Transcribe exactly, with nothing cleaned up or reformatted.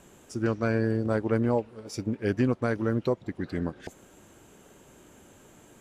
с един от най- най-големи, с един от най-големите опити, които има.